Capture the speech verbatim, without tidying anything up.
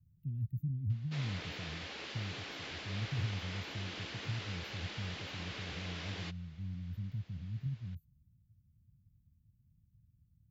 jolla ehkä silloin ihan valmiita